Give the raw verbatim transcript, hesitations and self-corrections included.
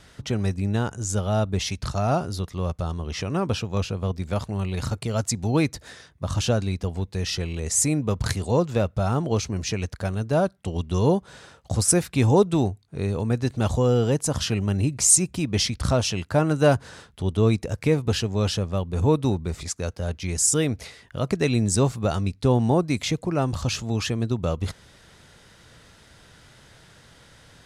של מדינה זרה בשטחה. זאת לא הפעם הראשונה. בשבוע שעבר דיווחנו על חקירה ציבורית בחשד להתערבות של סין בבחירות, והפעם ראש ממשלת קנדה, טרודו, חושף כי הודו עומדת מאחורי רצח של מנהיג סיקי בשטחה של קנדה. טרודו התעכב בשבוע שעבר בהודו, בפסגת ה-ג'י עשרים, רק כדי לנזוף בעמיתו מודי, כשכולם חשבו שמדובר בכלל.